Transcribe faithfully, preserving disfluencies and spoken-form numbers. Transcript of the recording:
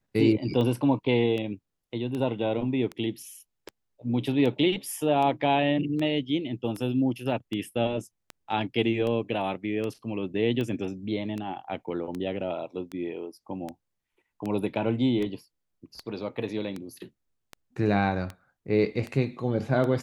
Sí, Y, entonces como que ellos desarrollaron videoclips, muchos videoclips acá en Medellín, entonces muchos artistas han querido grabar videos como los de ellos, entonces vienen a, a Colombia a grabar los videos como, como los de Karol G y ellos. Entonces por eso ha crecido la industria. claro, eh, es que conversaba con